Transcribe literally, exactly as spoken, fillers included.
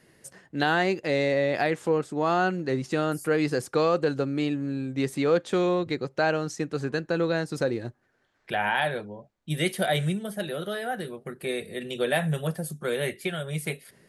Nike eh, Air Force One de edición Travis Scott del dos mil dieciocho que costaron ciento setenta lucas en su salida. Claro, po. Y de hecho ahí mismo sale otro debate, po, porque el Nicolás me muestra sus proveedores chinos y me dice,